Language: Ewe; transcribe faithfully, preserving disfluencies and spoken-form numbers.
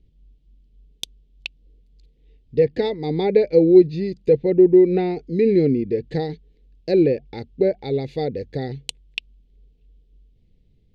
Ɖeka mama ɖe ewo dzi teƒeɖoɖo na miliɔni ɖeka ele akpe alafa ɖeka.